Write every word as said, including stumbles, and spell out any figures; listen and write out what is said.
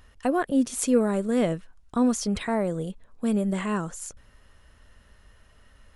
I want you to see where I live, almost entirely, when in the house.